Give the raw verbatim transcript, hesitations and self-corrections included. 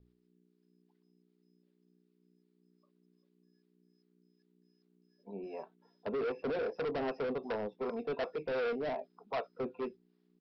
Iya. Tapi sebenarnya seru banget sih untuk bangun film itu, tapi kayaknya waktu kita